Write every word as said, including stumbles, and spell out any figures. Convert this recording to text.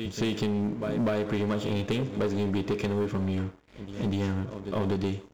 so you can buy pretty much anything, but it's going to be taken away from you at the end of the day.